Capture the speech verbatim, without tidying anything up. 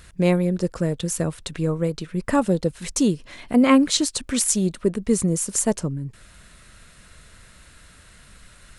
Miriam declared herself to be already recovered of fatigue and anxious to proceed with the business of settlement.